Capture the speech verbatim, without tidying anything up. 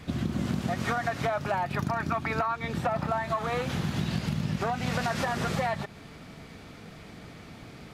Ensure not get blast. Your personal belongings start flying away. Don't even attempt to catch it.